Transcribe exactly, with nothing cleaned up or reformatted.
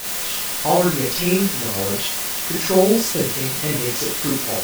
All via team knowledge, controls thinking, and makes it fruitful.